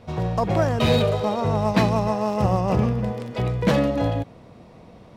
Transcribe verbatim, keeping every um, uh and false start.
a brand new heart.